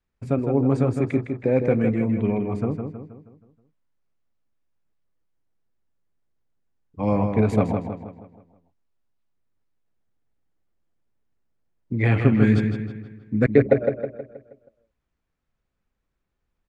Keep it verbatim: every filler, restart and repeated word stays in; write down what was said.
مثلا نقول مثلا سكة تلاتة مليون دولار مثلا. اه كده سبعة. جامد ماشي. ده كده